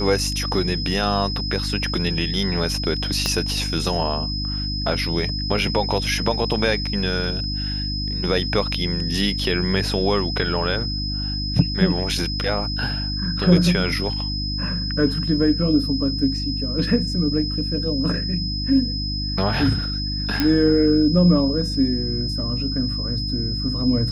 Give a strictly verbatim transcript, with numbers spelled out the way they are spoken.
Ouais, si tu connais bien ton perso, tu connais les lignes, ouais, ça doit être aussi satisfaisant à, à jouer. Moi, j'ai pas encore, je suis pas encore tombé avec une, une Viper qui me dit qu'elle met son wall ou qu'elle l'enlève. Mais bon, j'espère tomber dessus un jour. Ah, toutes les Vipers ne sont pas toxiques, hein. C'est ma blague préférée en vrai. Ouais. Mais euh, non, mais en vrai, c'est c'est un jeu quand même, faut, reste, faut vraiment être